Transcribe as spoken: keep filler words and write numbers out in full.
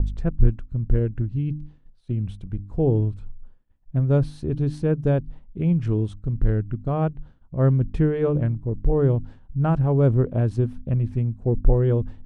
tepid compared to heat seems to be cold, and thus it is said that angels compared to God are material and corporeal, not however as if anything corporeal